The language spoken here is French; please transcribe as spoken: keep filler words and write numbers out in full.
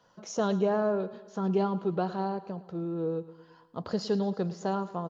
C'est un gars, heu, c'est un gars un peu baraque, un peu, heu, impressionnant comme ça, enfin